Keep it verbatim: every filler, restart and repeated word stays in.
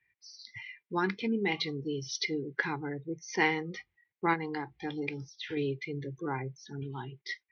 One can imagine these two covered with sand, running up a little street in the bright sunlight.